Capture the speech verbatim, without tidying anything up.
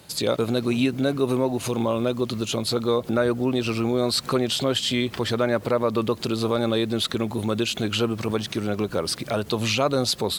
kwestia pewnego jednego wymogu formalnego dotyczącego, najogólniej rzecz ujmując, konieczności posiadania prawa do doktoryzowania na jednym z kierunków medycznych, żeby prowadzić kierunek lekarski. Ale to w żaden sposób